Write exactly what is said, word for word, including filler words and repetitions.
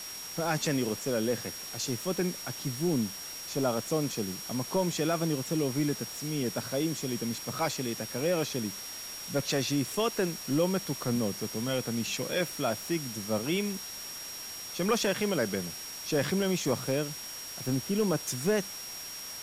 ועד שאני רוצה ללכת. השאיפות הן הכיוון של הרצון שלי, המקום שאליו אני רוצה להוביל את עצמי, את החיים שלי, את המשפחה שלי, את הקריירה שלי. וכשהשאיפות הן לא מתוקנות, זאת אומרת, אני שואף להשיג דברים שהם לא שייכים אליי באמת, שייכים למישהו אחר, אז אני כאילו מתווה